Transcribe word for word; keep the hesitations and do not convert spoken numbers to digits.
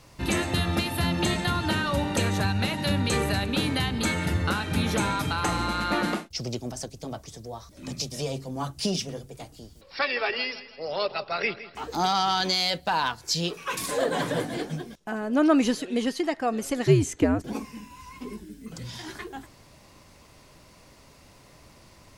Je vous dis qu'on passe au temps, on va plus se voir. Petite vieille comme moi, qui je vais le répéter à qui? Fais les valises, on rentre à Paris. On est parti. Euh, non, non, mais je suis, mais je suis d'accord, mais c'est le risque. Hein.